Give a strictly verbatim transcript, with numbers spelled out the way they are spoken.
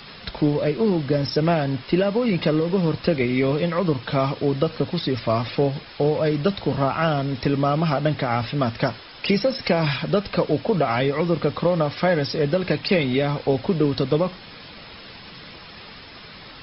ku ay u hoggaansamaan tilaabooyinka looga hortagayo in cudurka uu dadka ku sii faafo oo ay dadku raacaan tilmaamaha dhanka caafimaadka. kiisaska dadka uu ku dhacay cudurka coronavirus ee dalka Kenya oo ku dhow toddoba